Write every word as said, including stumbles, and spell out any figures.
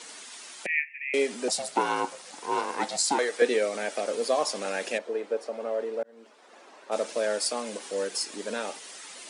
Hey, Anthony, this is Bob. Uh, I just saw your video and I thought it was awesome, and I can't believe that someone already learned how to play our song before it's even out.